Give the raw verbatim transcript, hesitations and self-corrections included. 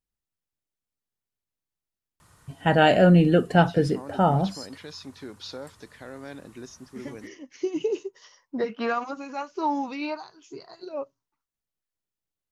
Had I only looked up as it passed. More interesting to observe the caravan and listen to the wind. De aquí vamos es a subir al cielo.